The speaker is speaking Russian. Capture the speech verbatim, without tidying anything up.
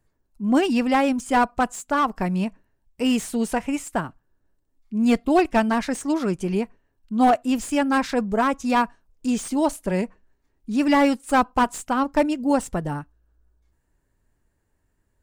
Мы являемся подставками Иисуса Христа. Не только наши служители, но и все наши братья и сестры являются подставками Господа.